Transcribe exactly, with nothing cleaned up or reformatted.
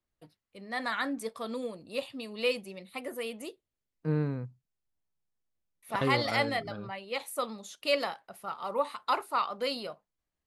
ان انا عندي قانون يحمي ولادي من حاجة زي دي؟ امم فهل ايوه انا ايوه لما يحصل مشكلة فاروح ارفع قضية